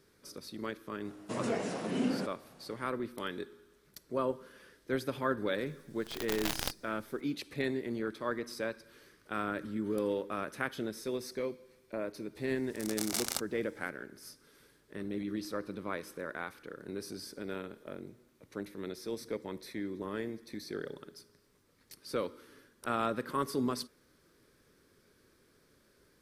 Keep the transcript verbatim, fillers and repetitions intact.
stuff, so you might find other stuff. So how do we find it? Well, there's the hard way, which is uh, for each pin in your target set, uh, you will uh, attach an oscilloscope uh, to the pin and then look for data patterns and maybe restart the device thereafter. And this is an, uh, an, a print from an oscilloscope on two lines, two serial lines. So uh, the console must